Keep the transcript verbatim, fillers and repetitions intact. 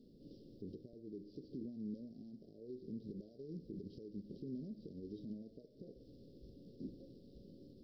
We've deposited sixty-one milliamp hours into the battery. We've been charging for two minutes, and we're just going to let that cook.